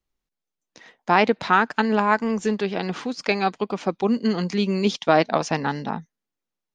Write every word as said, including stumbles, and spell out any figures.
Beide Parkanlagen sind durch eine Fußgängerbrücke verbunden und liegen nicht weit auseinander.